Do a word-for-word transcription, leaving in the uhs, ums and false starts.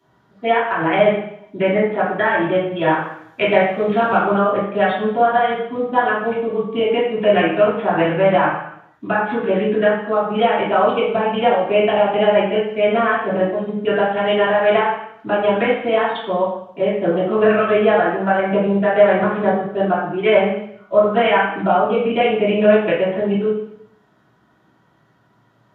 Ala ez, beretzat da irekia. Eta hezkuntzan, ba, bueno, ezke asuntoa da hezkuntzan lanpostu guztiek ez dutela aitortza berbera. Batzuk egiturazkoak dira, eta horiek bai dira opeetara atera daitezkeenak, erreposizio tasaren arabera, baina beste asko, ez, euneko berrogeia, baldin bada interinitatea, imaginatuzten bat diren, ordea, ba, horiek dira interinoek betetzen ditut